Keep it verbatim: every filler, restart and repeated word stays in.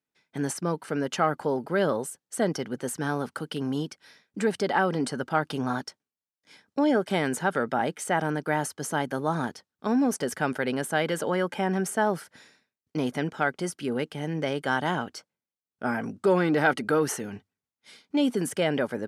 and the smoke from the charcoal grills, scented with the smell of cooking meat, drifted out into the parking lot. Oil Can's hover bike sat on the grass beside the lot, almost as comforting a sight as Oil Can himself. Nathan parked his Buick and they got out. "I'm going to have to go soon." Nathan scanned over the